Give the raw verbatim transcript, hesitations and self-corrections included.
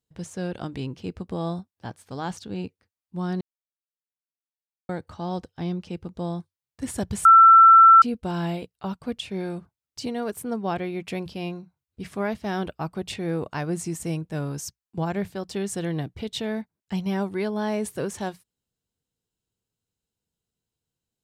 episode on being capable. That's the last week one called I Am Capable. This episode is brought to you by AquaTrue. Do you know what's in the water you're drinking? Before I found AquaTrue, I was using those water filters that are in a pitcher. I now realize those have